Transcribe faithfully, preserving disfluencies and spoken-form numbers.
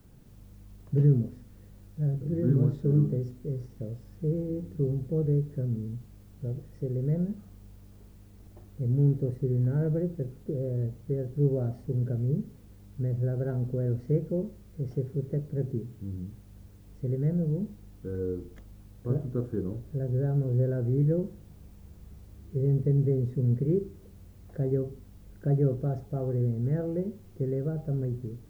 Brumos. Brumos sunt espesas et trumpo de camin. S'element e munto sur un arbre per, eh, per trobar un camí, més la branco el seco e se frutet prepí. Mm-hmm. S'element è bon? Euh, pas la, tout à fait, non? Les ramos de la vilo ed entendents un crit, callò, callò pas paure de merle, t'elevat amb maitit.